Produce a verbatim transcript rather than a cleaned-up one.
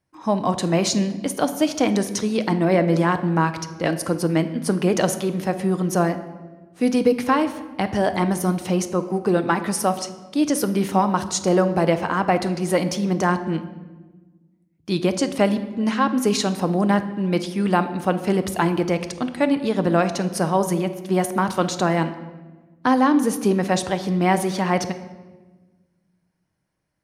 Home Automation ist aus Sicht der Industrie ein neuer Milliardenmarkt, der uns Konsumenten zum Geldausgeben verführen soll. Für die Big Five, Apple, Amazon, Facebook, Google und Microsoft, geht es um die Vormachtstellung bei der Verarbeitung dieser intimen Daten. Die Gadget-Verliebten haben sich schon vor Monaten mit Hue-Lampen von Philips eingedeckt und können ihre Beleuchtung zu Hause jetzt via Smartphone steuern. Alarmsysteme versprechen mehr Sicherheit mit